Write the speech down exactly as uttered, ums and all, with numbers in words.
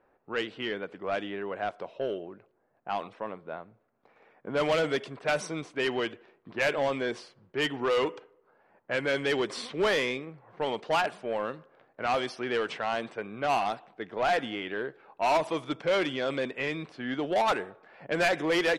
right here that the gladiator would have to hold out in front of them. And then one of the contestants, they would get on this big rope, and then they would swing from a platform, and obviously they were trying to knock the gladiator off of the podium and into the water. And that